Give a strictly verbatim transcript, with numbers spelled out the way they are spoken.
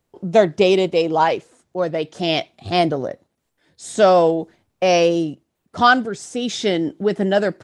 their day-to-day life or they can't handle it. So a conversation with another